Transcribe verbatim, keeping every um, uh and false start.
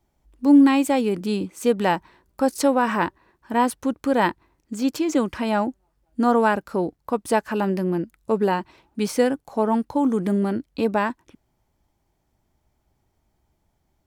बुंनाय जायो दि जेब्ला कच्छवाहा राजपुतफोरा जिथि जौथाइयाव नरवारखौ कब्जा खालामदोंमोन, अब्ला बिसोर खरंखौ लुदोंमोन एबा